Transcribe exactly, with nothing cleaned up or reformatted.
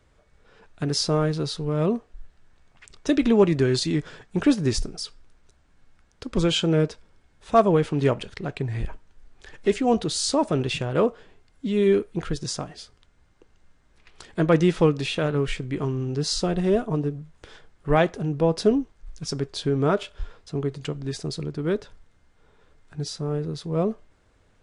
and the size as well. Typically what you do is you increase the distance to position it far away from the object, like in here. If you want to soften the shadow, you increase the size. And by default the shadow should be on this side here, on the right and bottom. That's a bit too much, so I'm going to drop the distance a little bit, and the size as well.